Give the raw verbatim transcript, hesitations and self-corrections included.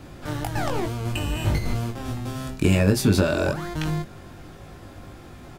Yeah, this was a